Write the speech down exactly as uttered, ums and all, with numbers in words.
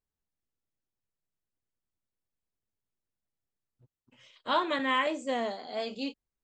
اه، ما انا عايزه اجيب